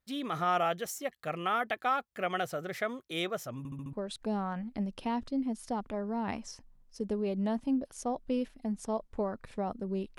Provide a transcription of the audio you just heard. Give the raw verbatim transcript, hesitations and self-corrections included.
शिवाजीमहाराजस्य कर्णाटकाक्रमणसदृशम् एव सम्भूतम्. Horse gone, and the captain had stopped our rice, so that we had nothing but salt beef and salt pork throughout the week.